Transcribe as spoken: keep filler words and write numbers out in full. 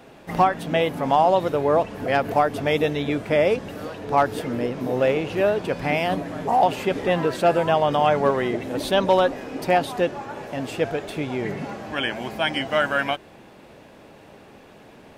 Parts made from all over the world. We have parts made in the U K, parts from Malaysia, Japan, all shipped into Southern Illinois where we assemble it, test it, and ship it to you. Brilliant. Well, thank you very, very much.